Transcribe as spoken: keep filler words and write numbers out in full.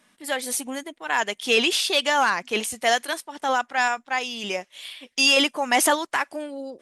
episódio da segunda temporada, que ele chega lá, que ele se teletransporta lá pra, pra ilha, e ele começa a lutar com o,